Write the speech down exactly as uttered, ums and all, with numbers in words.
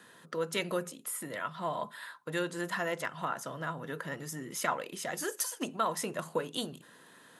多见过几次，然后我就就是他在讲话的时候，那我就可能就是笑了一下，就是就是礼貌性的回应你。